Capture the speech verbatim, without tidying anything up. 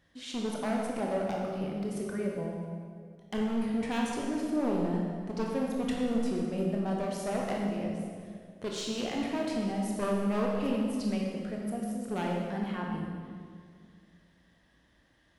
She was altogether ugly and disagreeable, and when contrasted with Florina, the difference between the two made the mother so envious that she and Troutina spared no pains to make the princess's life unhappy.